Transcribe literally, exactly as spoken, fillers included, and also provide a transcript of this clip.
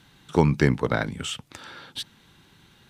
contemporáneos.